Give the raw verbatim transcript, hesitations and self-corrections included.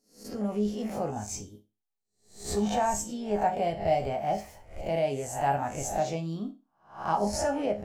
nových informací. Součástí je také P D F, které je zdarma ke stažení a obsahuje